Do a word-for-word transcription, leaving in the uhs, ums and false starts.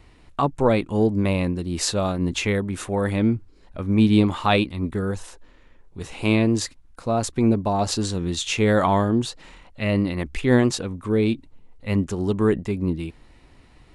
upright old man that he saw in the chair before him, of medium height and girth, with hands clasping the bosses of his chair arms and an appearance of great and deliberate dignity.